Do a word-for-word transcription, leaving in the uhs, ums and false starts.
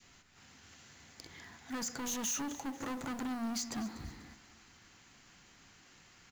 расскажи шутку про программиста